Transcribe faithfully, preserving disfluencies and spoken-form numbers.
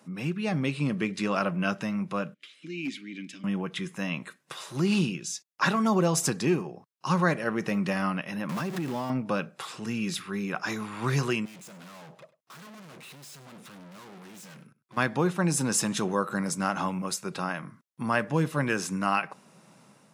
maybe I'm making a big deal out of nothing, but please read and tell me what you think. Please. I don't know what else to do. I'll write everything down, and it might be long, but please read. I really need some help. I don't want to accuse someone for no reason. My boyfriend is an essential worker and is not home most of the time. My boyfriend is not